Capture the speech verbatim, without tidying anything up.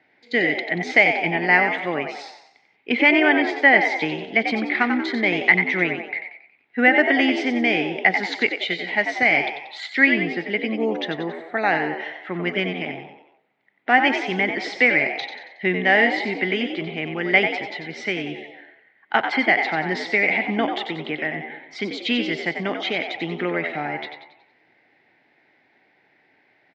stood and said in a loud voice, "If anyone is thirsty, let him come to me and drink. Whoever believes in me, as the Scripture has said, streams of living water will flow from within him." By this he meant the Spirit, whom those who believed in him were later to receive. Up to that time the Spirit had not been given, since Jesus had not yet been glorified.